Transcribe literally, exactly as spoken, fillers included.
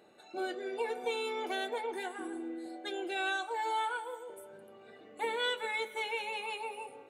Wouldn't you think I'm the girl, the girl who was everything?